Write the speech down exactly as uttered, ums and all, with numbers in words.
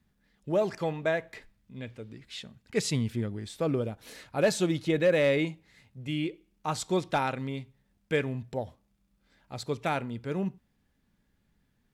Welcome back Net Addiction. Che significa questo? Allora, adesso vi chiederei di ascoltarmi per un po'. Ascoltarmi per un